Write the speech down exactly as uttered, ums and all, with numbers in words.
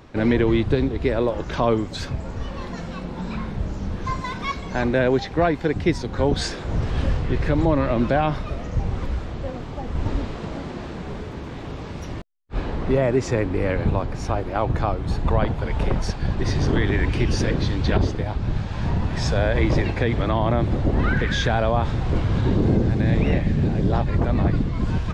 In the middle you tend to get a lot of coves, and uh, which are great for the kids, of course. You can monitor them better. Yeah, this end area, like I say, the alcoves are great for the kids. This is really the kids section just there. It's uh, easy to keep an eye on them, a bit shallower, and uh, yeah, they love it, don't they?